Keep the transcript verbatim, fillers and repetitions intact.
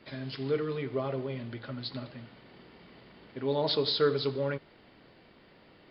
and literally rot away and become as nothing. It will also serve as a warning